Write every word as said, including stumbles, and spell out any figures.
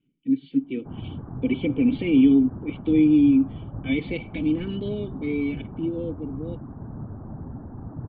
en ese sentido. Por ejemplo, no sé, yo estoy a veces caminando, eh, activo por voz